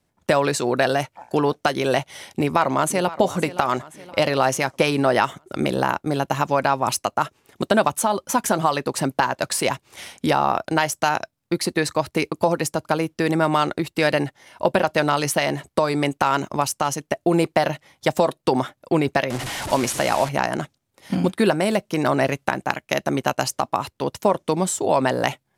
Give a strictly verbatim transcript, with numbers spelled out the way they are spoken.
teollisuudelle, kuluttajille, niin varmaan siellä niin varmaan pohditaan siellä, siellä erilaisia keinoja, millä, millä tähän voidaan vastata. Mutta ne ovat Saksan hallituksen päätöksiä ja näistä yksityiskohdista, jotka liittyy nimenomaan yhtiöiden operationaaliseen toimintaan, vastaa sitten Uniper ja Fortum Uniperin omistajaohjaajana. Hmm. Mutta kyllä meillekin on erittäin tärkeää, mitä tässä tapahtuu. Fortum on Suomelle